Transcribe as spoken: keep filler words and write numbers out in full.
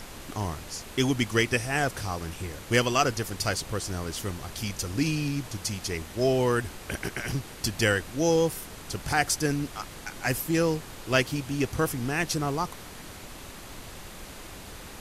arms. It would be great to have Colin here. We have a lot of different types of personalities, from Aqib Talib to T J Ward to Derek Wolfe to Paxton. I, I feel like he'd be a perfect match in our locker.